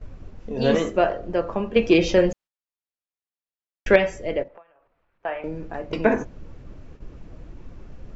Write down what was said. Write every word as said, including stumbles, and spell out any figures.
Isn't yes, it? But the complications, stress at that point of time, I think. Depends.